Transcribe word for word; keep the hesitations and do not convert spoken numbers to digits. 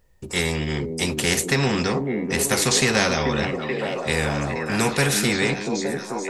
en, en que este mundo, esta sociedad ahora, eh, no percibe